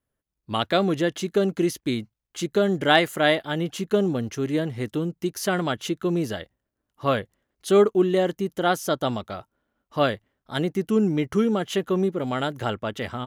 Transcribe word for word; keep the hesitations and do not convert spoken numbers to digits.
म्हाका म्हज्या chicken crispy, chicken dry fry आनी चिकन मंचुरियन हेतूंत तिखसाण मात्शी कमी जाय. हय, चड उरल्यार ती त्रास जाता म्हाका. हय, आनी तितून मिठूय मात्शें कमी प्रमाणांत घालपाचें हां.